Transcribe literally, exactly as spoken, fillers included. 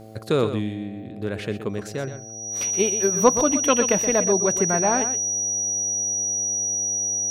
acteurs du, de la chaîne commerciale. Et euh, vos producteurs de café là-bas au Guatemala,